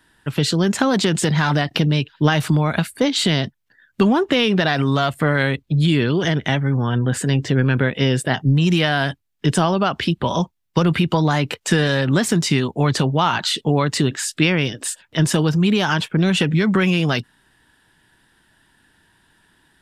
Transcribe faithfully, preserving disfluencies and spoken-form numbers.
artificial intelligence and how that can make life more efficient. The one thing that I love for you and everyone listening to remember is that media, it's all about people. What do people like to listen to or to watch or to experience? And so with media entrepreneurship, you're bringing like